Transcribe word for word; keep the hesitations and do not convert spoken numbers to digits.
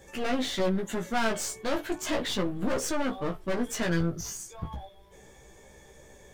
legislation provides no protection whatsoever for the tenants.